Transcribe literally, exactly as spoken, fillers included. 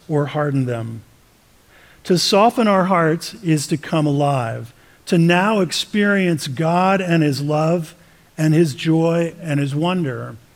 or harden them. To soften our hearts is to come alive, to now experience God and his love and his joy and his wonder